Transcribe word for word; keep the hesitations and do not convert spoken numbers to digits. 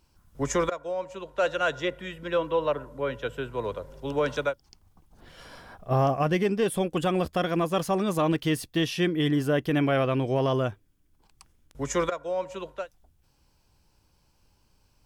Учурда коомчулукта жана жети жүз миллион доллар боюнча сөз болуп атат. Бул боюнча да А дегенде соңку жаңылыктарга назар салыңыз, аны кесиптешим Элиза Кененбаевадан угуп алалы. Учурда коомчулукта